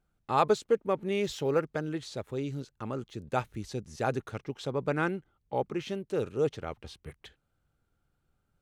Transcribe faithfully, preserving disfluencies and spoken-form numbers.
آبس پٮ۪ٹھ مبنی سولر پینلٕچ صفٲیی ہنٛز عمل چھِ دہَ فی صد زیادٕ خرچُک سبب بنان آپریشن تہٕ رٲچھ راوٹھس پٮ۪ٹھ۔